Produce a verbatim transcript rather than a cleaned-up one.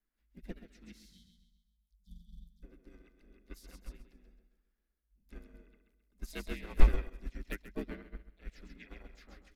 you can actually see the, the, the, the sampling, the, the sampling of the, the geotechnical. They're actually uh, trying to